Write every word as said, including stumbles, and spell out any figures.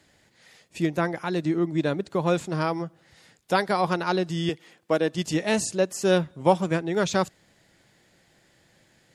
Vielen Dank alle, die irgendwie da mitgeholfen haben. Danke auch an alle, die bei der D T S letzte Woche, wir hatten Jüngerschaft,